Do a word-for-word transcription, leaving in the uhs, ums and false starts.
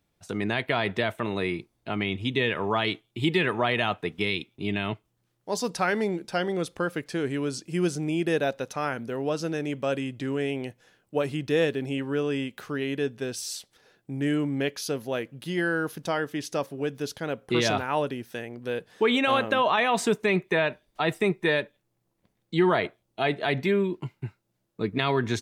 I mean, that guy definitely, I mean, he did it right. He did it right out the gate, you know? Also, timing timing was perfect, too. He was he was needed at the time. There wasn't anybody doing what he did, and he really created this new mix of like gear, photography stuff with this kind of personality yeah. thing that... Well, you know um, what, though? I also think that, I think that you're right. I, I do... Like, now we're just